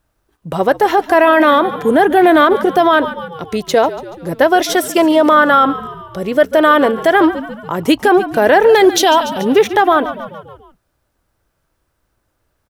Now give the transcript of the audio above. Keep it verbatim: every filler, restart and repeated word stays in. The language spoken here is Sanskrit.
भवतः कराणां पुनर्गणनां कृतवान्, अपि च गतवर्षस्य नियमानां परिवर्तनानन्तरम् अधिकं करर्णञ्च अन्विष्टवान्।